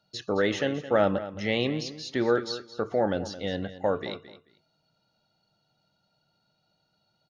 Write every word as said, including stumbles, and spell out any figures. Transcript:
Inspiration from James Stewart's performance in Harvey.